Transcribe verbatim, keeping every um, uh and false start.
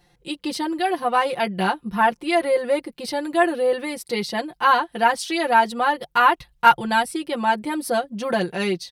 ई किशनगढ़ हवाई अड्डा भारतीय रेलवेक किशनगढ़ रेलवे स्टेशन आ राष्ट्रीय राजमार्ग आठ आ उनासी के माध्यमसँ जुड़ल अछि।